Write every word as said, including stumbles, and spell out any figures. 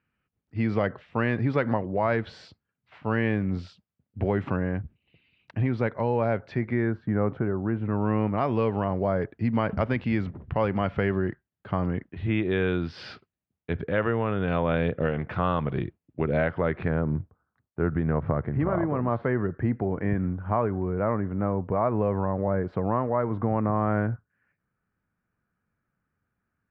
he was like friend. He was like my wife's friend's boyfriend. And he was like, oh, I have tickets, you know, to the original room. And I love Ron White. He might, I think he is probably my favorite comic. He is, if everyone in L A or in comedy would act like him, there'd be no fucking He problems. Might be one of my favorite people in Hollywood. I don't even know, but I love Ron White. So Ron White was going on.